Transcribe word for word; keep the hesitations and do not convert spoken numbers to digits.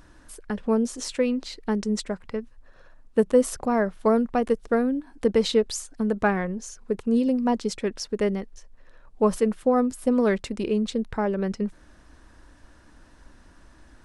At once strange and instructive, that this square formed by the throne, the bishops, and the barons, with kneeling magistrates within it, was in form similar to the ancient parliament in